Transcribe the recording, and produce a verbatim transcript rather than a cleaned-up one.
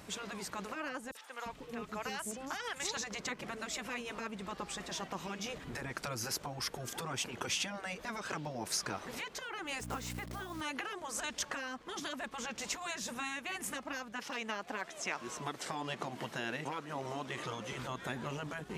Środowisko dwa razy w tym roku, tylko raz. Ale myślę, że dzieciaki będą się fajnie bawić, bo to przecież o to chodzi. Dyrektor zespołu szkół w Turośni Kościelnej Ewa Hrabołowska. Wieczorem jest oświetlone, gra muzyczka, można wypożyczyć łyżwy, więc naprawdę fajna atrakcja. Smartfony, komputery wabią młodych ludzi do tego, żeby